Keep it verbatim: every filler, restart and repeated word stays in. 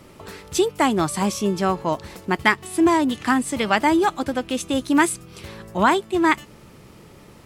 賃貸の最新情報、また住まいに関する話題をお届けしていきます。お相手は